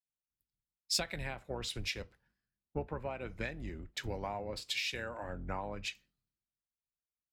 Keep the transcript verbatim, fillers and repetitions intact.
Second half horsemanship will provide a venue to allow us to share our knowledge